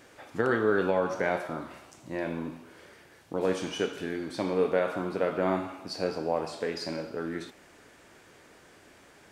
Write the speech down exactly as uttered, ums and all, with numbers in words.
Very, very large bathroom. In relationship to some of the bathrooms that I've done, this has a lot of space in it. They're used